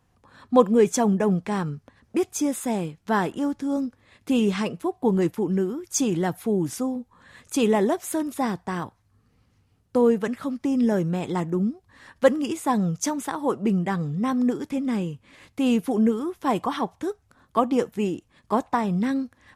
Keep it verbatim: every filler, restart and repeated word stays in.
Một người chồng đồng cảm, biết chia sẻ và yêu thương thì hạnh phúc của người phụ nữ chỉ là phù du, chỉ là lớp sơn giả tạo. Tôi vẫn không tin lời mẹ là đúng, vẫn nghĩ rằng trong xã hội bình đẳng nam nữ thế này thì phụ nữ phải có học thức, có địa vị, có tài năng